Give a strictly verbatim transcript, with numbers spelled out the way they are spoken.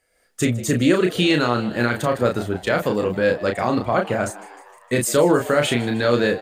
To, to be able to key in on, and I've talked about this with Jeff a little bit, like on the podcast, it's so refreshing to know that